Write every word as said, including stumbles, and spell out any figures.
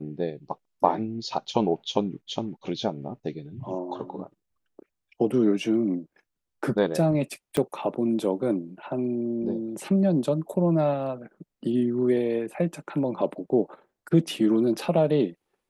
근데 막 만 사천, 오천, 육천 뭐 그러지 않나? 대개는 그럴 것 어, 같아. 저도 요즘 네네. 극장에 직접 가본 적은 네. 한 삼 년 전 코로나 이후에 살짝 한번 가보고 그 뒤로는 차라리